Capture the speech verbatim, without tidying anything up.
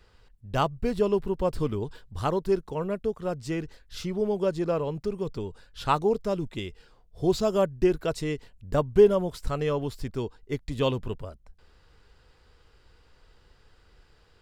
ডাব্বে জলপ্রপাত হল ভারতের কর্ণাটক রাজ্যের শিবমোগা জেলার অন্তর্গত সাগর তালুকে হোসাগাড্ডের কাছে ডাব্বে নামক স্থানে অবস্থিত একটি জলপ্রপাত।